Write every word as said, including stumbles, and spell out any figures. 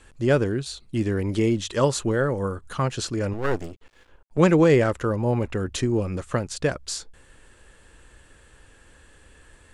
The others, either engaged elsewhere or consciously unworthy, went away after a moment or two on the front steps.